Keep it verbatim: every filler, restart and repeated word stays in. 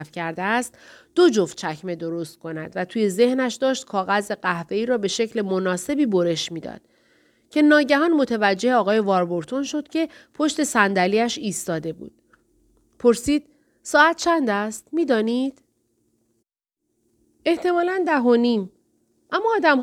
کرده است دو جفت چکمه درست کند و توی ذهنش داشت کاغذ قهوه‌ای را به شکل مناسبی برش میداد که ناگهان متوجه آقای واربورتون شد که پشت صندلی‌اش ایستاده بود. پرسید ساعت چند است؟ می‌دانید؟ احتمالاً ده و نیم. اما آدم‌ها